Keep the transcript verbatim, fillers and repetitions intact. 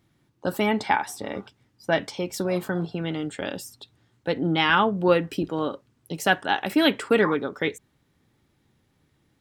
the fantastic. So that takes away from human interest. But now would people accept that? I feel like Twitter would go crazy.